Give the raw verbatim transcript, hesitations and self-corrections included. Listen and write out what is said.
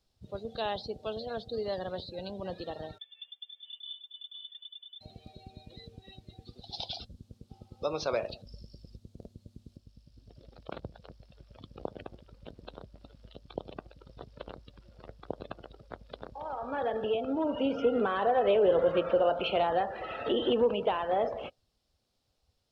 Suposo que si et poses a l'estudi de gravació ningú no tira res. Vamos a ver. Oh, home, d'en dient moltíssim, mare de Déu, i el que has dit tota la pixarada, i, i vomitades.